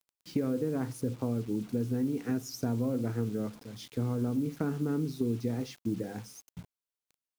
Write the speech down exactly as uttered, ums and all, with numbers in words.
پیاده رهسپار بود و زنی اسب سوار به همراه داشت که حالا می‌فهمم زوجه‌اش بوده است.